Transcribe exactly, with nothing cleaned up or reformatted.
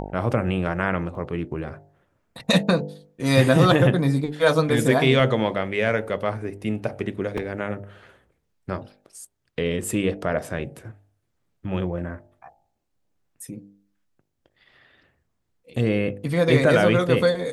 Las otras ni ganaron mejor película. Eh, las otras creo que ni siquiera son de ese Pensé que iba año. como a cambiar capaz distintas películas que ganaron. No, eh, sí, es Parasite. Muy buena. Sí. Eh, Y fíjate ¿esta que la eso creo que viste? fue